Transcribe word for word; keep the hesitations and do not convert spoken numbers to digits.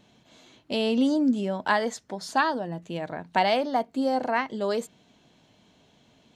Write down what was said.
El indio ha desposado a la tierra. Para él la tierra lo es